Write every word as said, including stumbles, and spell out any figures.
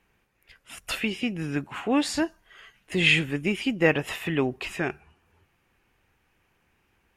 Teṭṭef-it-id deg ufus, tejbed-it-id ɣer teflukt.